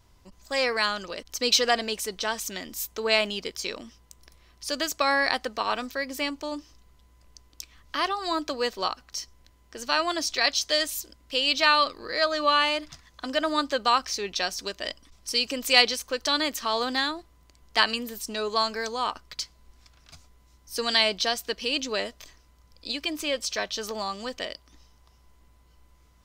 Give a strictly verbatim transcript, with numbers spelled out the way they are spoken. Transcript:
play around with to make sure that it makes adjustments the way I need it to. So this bar at the bottom, for example, I don't want the width locked, because if I want to stretch this page out really wide, I'm going to want the box to adjust with it. So you can see I just clicked on it, it's hollow now. That means it's no longer locked. So when I adjust the page width, you can see it stretches along with it.